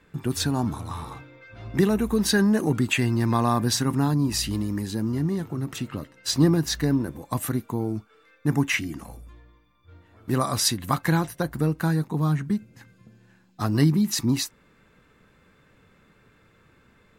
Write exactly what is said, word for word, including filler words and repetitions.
docela malá. Byla dokonce neobyčejně malá ve srovnání s jinými zeměmi, jako například s Německem nebo Afrikou nebo Čínou. Byla asi dvakrát tak velká jako váš byt a nejvíc míst